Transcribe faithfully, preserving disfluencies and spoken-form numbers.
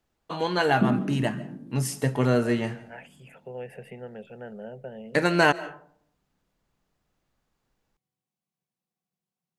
Mona la vampira. No sé si te acuerdas de ella. Ah, hijo, esa sí no me suena nada, ¿eh? Era una